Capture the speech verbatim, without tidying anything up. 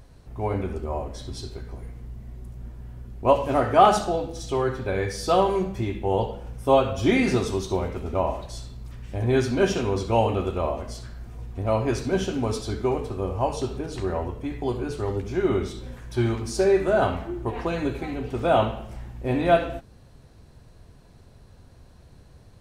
going to the dog specifically. Well, in our gospel story today, some people thought Jesus was going to the dogs, and his mission was going to the dogs. You know, his mission was to go to the house of Israel, the people of Israel, the Jews, to save them, proclaim the kingdom to them, and yet